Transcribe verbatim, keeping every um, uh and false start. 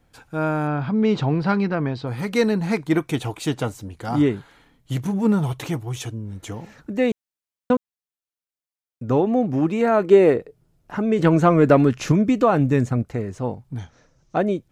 어, 한미 정상회담에서 핵에는 핵 이렇게 적시했지 않습니까? 예. 이 부분은 어떻게 보셨는지요? 근데 너무 무리하게 한미 정상회담을 준비도 안 된 상태에서 네. 아니